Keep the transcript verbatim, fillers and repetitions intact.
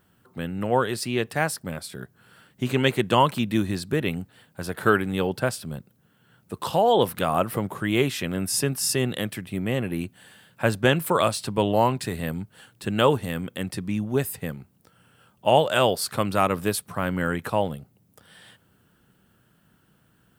nor is he a taskmaster. He can make a donkey do his bidding, as occurred in the Old Testament. The call of God from creation, and since sin entered humanity, has been for us to belong to him, to know him, and to be with him. All else comes out of this primary calling.